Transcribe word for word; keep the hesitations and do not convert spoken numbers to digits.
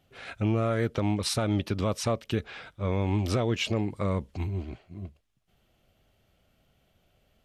на этом саммите двадцатки заочном